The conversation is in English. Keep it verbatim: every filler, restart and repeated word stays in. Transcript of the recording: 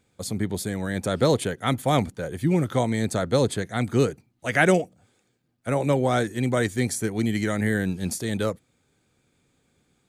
some people saying we're anti-Belichick. I'm fine with that. If you want to call me anti-Belichick, I'm good. Like, I don't I don't know why anybody thinks that we need to get on here and, and stand up